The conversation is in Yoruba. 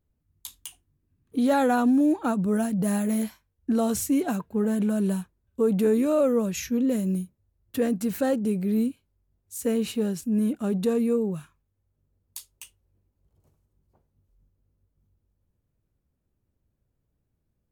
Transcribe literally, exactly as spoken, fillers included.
yára mú àbùradà rẹ lọ sí àkùrẹ́ lọ́la òjò yóò rọ̀ ṣúlẹ̀ ní twenty five degree celsius ní ọjọ́ yóò wà.